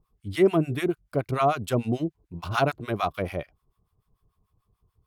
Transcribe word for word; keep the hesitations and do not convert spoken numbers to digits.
یہ مندر کٹرا، جموں، بھارت میں واقع ہے۔